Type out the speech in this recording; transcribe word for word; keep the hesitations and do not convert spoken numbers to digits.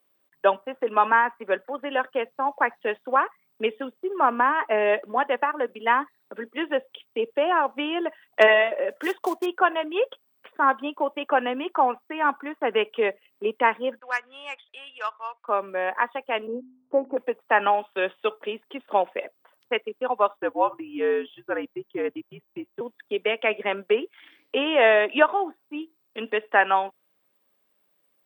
Donc, tu sais, c'est le moment s'ils veulent poser leurs questions, quoi que ce soit. Mais c'est aussi le moment, euh, moi, de faire le bilan un peu plus de ce qui s'est fait en ville, euh, plus côté économique, qui s'en vient côté économique. On le sait en plus avec euh, les tarifs douaniers et il y aura comme euh, à chaque année quelques petites annonces euh, surprises qui seront faites. Cet été, on va recevoir les euh, Jeux olympiques euh, d'été spéciaux du Québec à Granby et euh, il y aura aussi une petite annonce